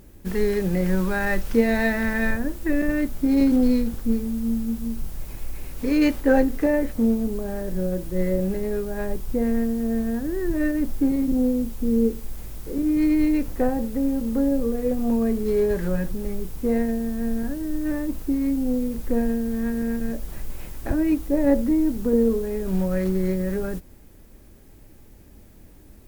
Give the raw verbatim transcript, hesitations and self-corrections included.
Дневатя тіньки, і тільки ж мороди, дневатя тіньки, і коли були мої родниця тінька, ой, коли були мої родниці.